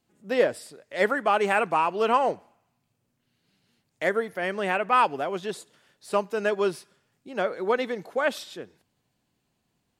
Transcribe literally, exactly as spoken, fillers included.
this. Everybody had a Bible at home. Every family had a Bible. That was just something that was, you know, it wasn't even questioned.